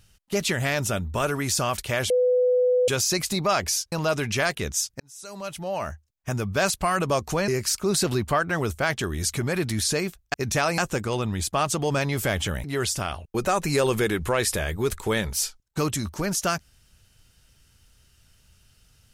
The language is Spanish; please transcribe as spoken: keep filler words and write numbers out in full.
Get your hands on buttery soft cashmere, just sixty bucks, in leather jackets, and so much more. And the best part about Quince, they exclusively partner with factories committed to safe, Italian, ethical, and responsible manufacturing. Your style, without the elevated price tag with Quince. Go to quince dot com.